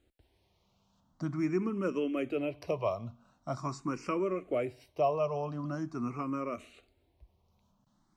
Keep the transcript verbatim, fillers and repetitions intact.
Dydw i ddim yn meddwl mai dyna'r cyfan, achos mae llawer o'r gwaith dal ar ôl i'w wneud yn y rhan arall.